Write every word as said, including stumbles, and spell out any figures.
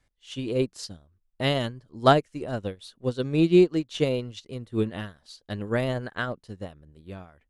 She ate some, and, like the others, was immediately changed into an ass, and ran out to them in the yard.